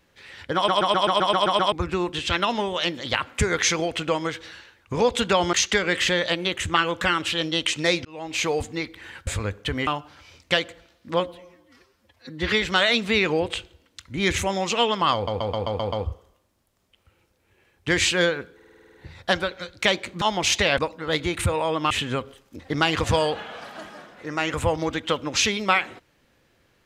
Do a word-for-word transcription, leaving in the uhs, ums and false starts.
En ik bedoel, het zijn allemaal en, ja, Turkse Rotterdammers. Rotterdammers, Turkse en niks Marokkaanse en niks Nederlandse of niks. Tenminste. Kijk, want er is maar één wereld, die is van ons allemaal. Dus, uh, en we, kijk, we allemaal sterven, weet ik veel allemaal. Dat, in mijn geval, in mijn geval moet ik dat nog zien, maar...